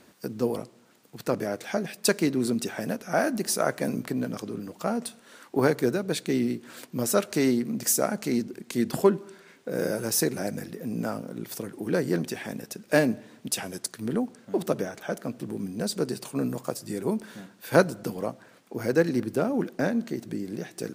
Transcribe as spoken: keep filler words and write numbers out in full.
الدوره، وبطبيعه الحال حتى كيدوزوا امتحانات عاد ديك الساعه كان يمكننا ناخذوا النقاط وهكذا باش كي مسار كي ديك الساعه كي كيدخل على سير العمل، لان الفتره الاولى هي الامتحانات. الان امتحانات تكملوا وبطبيعه الحال كنطلبوا من الناس باش يدخلوا النقاط ديالهم في هذه الدوره، وهذا اللي بدا والان كيتبين لي حتى